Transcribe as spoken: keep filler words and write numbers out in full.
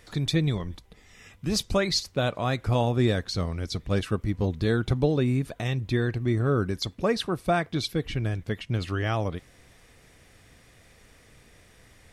Continuum. This place that I call the X-Zone, it's a place where people dare to believe and dare to be heard. It's a place where fact is fiction and fiction is reality.